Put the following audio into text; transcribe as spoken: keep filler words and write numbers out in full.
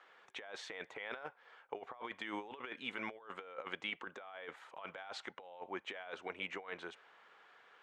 Jazz Santana. We'll probably do a little bit even more of a, of a deeper dive on basketball with Jazz when he joins us.